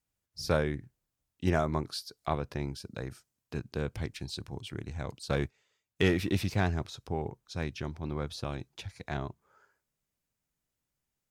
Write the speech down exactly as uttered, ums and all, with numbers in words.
So, you know, amongst other things that they've, the, the Patreon support's really helped. So if if you can help support, say, jump on the website, check it out.